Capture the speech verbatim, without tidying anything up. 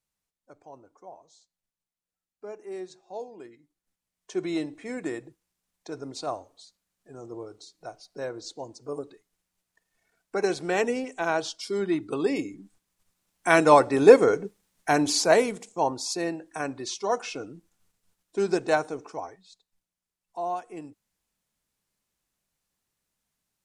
upon the cross, but is wholly to be imputed to themselves. In other words, that's their responsibility. But as many as truly believe and are delivered and saved from sin and destruction through the death of Christ are in